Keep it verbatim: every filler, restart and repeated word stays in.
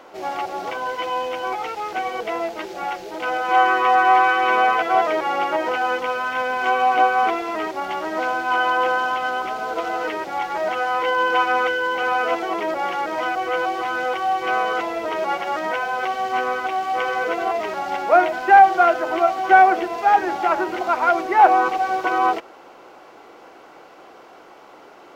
تبقى حاول ديالك